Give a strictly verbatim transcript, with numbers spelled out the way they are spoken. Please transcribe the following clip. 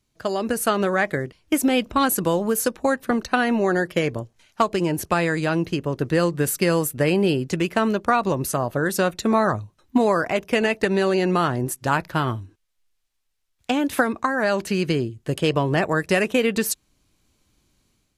Columbus on the Record is made possible with support from Time Warner Cable, helping inspire young people to build the skills they need to become the problem solvers of tomorrow. More at connect a million minds dot com. And from R L T V, the cable network dedicated to